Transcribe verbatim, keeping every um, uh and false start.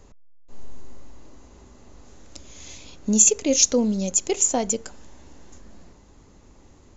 не секрет что у меня теперь в садик